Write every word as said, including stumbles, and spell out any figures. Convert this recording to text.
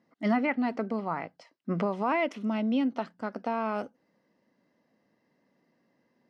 И, наверное, это бывает. Бывает в моментах, когда